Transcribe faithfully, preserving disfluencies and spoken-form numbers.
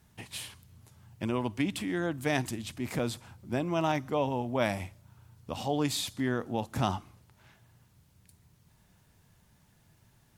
And it'll be to your advantage, because then when I go away, the Holy Spirit will come.